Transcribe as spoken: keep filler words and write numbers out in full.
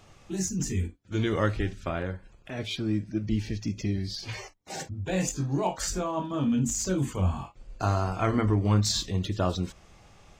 Listen to the new Arcade Fire. Actually, the B fifty-twos. Best rock star moments so far. Uh, I remember once in two thousand